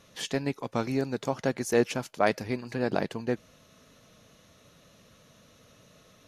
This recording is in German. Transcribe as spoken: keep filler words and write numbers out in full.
Ständig operierende Tochtergesellschaft weiterhin unter der Leitung der